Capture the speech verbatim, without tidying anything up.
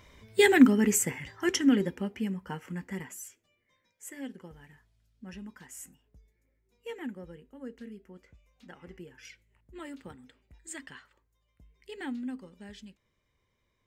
Yaman govori Seher, hoćemo li da popijemo kafu na terasi? Seher odgovara, možemo kasnije. Yaman govori, ovo je prvi put da odbijaš moju ponudu za kahvu. Imam mnogo važnijeg